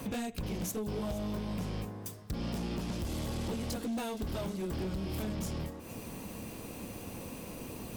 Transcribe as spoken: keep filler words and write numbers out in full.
back against the wall. What you talking about with all your girlfriends?